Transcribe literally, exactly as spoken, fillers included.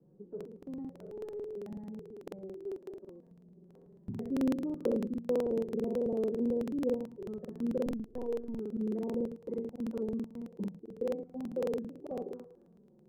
Sus oficinas son el análisis de sus errores. Asimismo, se invitó a retirar de la orden del día los asuntos listados en los numerales tres punto once y tres punto veinticuatro